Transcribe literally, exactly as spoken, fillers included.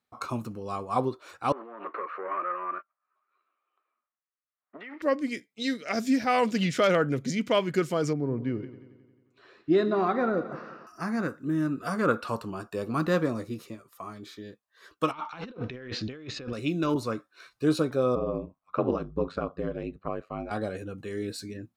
comfortable I, I was. I was willing to put four hundred on it. You probably get, you. I feel, I don't think you tried hard enough because you probably could find someone who'll do it. Yeah, no, I gotta, I gotta, man, I gotta talk to my dad. My dad being like he can't find shit, but I, I hit up Darius, and Darius said like he knows like there's like a, a couple like books out there that he could probably find. I gotta hit up Darius again.